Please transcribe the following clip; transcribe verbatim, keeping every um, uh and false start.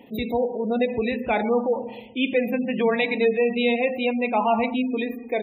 तो उन्होंने पुलिस कर्मियों को ई पेंशन से जोड़ने के निर्देश दिए हैं। सीएम ने कहा है कि पुलिस